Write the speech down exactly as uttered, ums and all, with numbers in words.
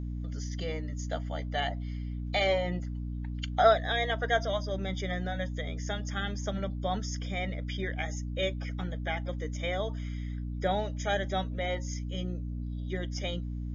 the skin and stuff like that. And uh, and I forgot to also mention another thing. Sometimes some of the bumps can appear as ick on the back of the tail. Don't try to dump meds in your tank